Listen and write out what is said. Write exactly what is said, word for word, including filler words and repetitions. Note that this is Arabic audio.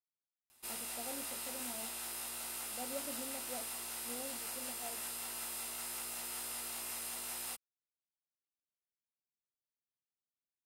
هتشتغلي تقفلي معاه، ده بياخد منك وقت مود وكل حاجة.